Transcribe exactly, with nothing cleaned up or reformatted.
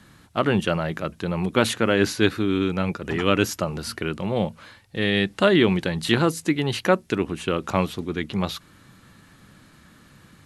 あるんじゃないかっていうのは昔から エスエフ なんかで言われてたんですけれども、えー、太陽みたいに自発的に光ってる星は観測できます。